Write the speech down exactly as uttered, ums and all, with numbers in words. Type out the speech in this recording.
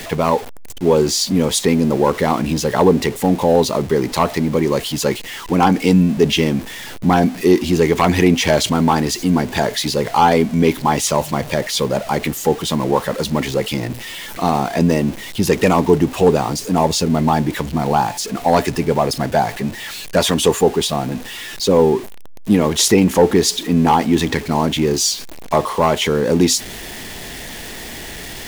about was, you know, staying in the workout. And he's like, I wouldn't take phone calls. I would barely talk to anybody. Like, he's like, when I'm in the gym, my, it, he's like, if I'm hitting chest, my mind is in my pecs. He's like, I make myself my pecs so that I can focus on my workout as much as I can. Uh, and then he's like, then I'll go do pull downs. And all of a sudden my mind becomes my lats. And all I can think about is my back. And that's what I'm so focused on. And so, you know, staying focused and not using technology as a crutch, or at least